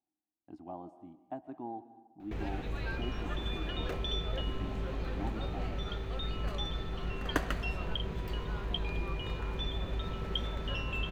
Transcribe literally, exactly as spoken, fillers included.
as well as the ethical, legal, social